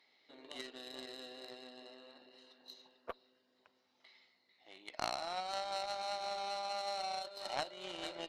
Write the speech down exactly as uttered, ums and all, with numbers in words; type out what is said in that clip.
گرفت. هیئت حریم